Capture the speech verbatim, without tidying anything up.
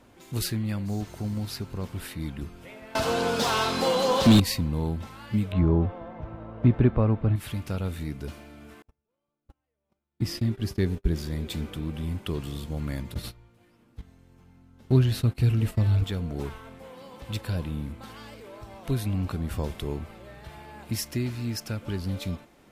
Você me amou como seu próprio filho. Me ensinou, me guiou, me preparou para enfrentar a vida. E sempre esteve presente em tudo e em todos os momentos. Hoje só quero lhe falar de amor, de carinho, pois nunca me faltou. Esteve e está presente em